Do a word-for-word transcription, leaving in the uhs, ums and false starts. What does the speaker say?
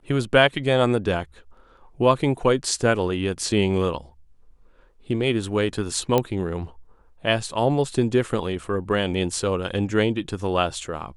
He was back again on the deck, walking quite steadily yet seeing little. He made his way to the smoking room, asked almost indifferently for a brandy and soda, and drained it to the last drop.